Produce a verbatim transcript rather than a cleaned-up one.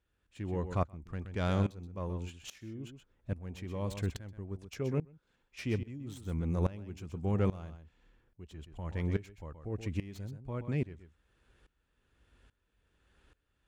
She wore cotton-print gowns and bulged shoes, and when she lost her temper with the children, she abused them in the language of the borderline, which is part English, part Portuguese, and part native.